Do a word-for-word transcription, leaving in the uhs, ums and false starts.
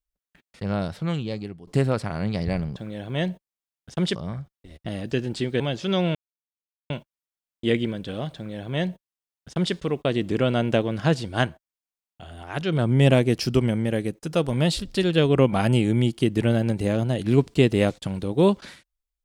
제가 수능 이야기를 못해서 잘 아는 게 아니라는 거. 정리를 하면 삼십. 어. 네, 어쨌든 지금까지 수능 이야기 먼저 정리를 하면 삼십 퍼센트까지 늘어난다곤 하지만 아주 면밀하게 주도 면밀하게 뜯어보면 실질적으로 많이 의미 있게 늘어나는 대학은 한 일곱 개 대학 정도고